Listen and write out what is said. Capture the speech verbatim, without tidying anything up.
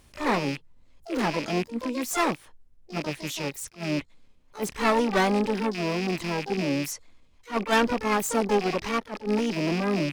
"Polly, you haven't anything for yourself," Mother Fisher exclaimed, as Polly ran into her room and told the news, how Grandpapa said they were to pack up and leave in the morning.